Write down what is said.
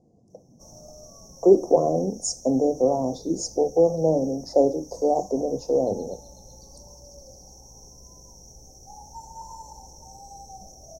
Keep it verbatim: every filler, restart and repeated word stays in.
Greek wines and their varieties were well known and traded throughout the Mediterranean.